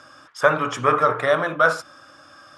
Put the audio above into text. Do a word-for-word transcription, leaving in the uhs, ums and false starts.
ساندوتش برجر كامل بس.